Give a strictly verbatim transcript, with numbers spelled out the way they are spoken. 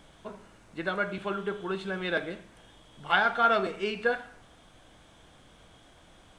যেটা আমরা ডিফল্ট রুটে পড়েছিলাম এর আগে, ভায়া কার হবে এইটার